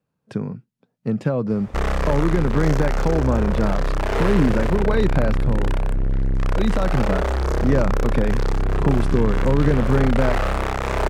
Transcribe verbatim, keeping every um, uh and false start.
to them and tell them, oh, we're going to bring back coal mining jobs. Please, like, we're way past coal. What are you talking about? Yeah, okay, cool story. Or we're going to bring back